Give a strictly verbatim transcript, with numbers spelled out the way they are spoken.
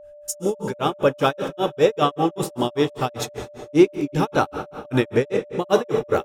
સમૂહ ગ્રામ પંચાયતના બે ગામોનો સમાવેશ થાય છે, એક ઈઢાટા અને બે મહાદેવપુરા.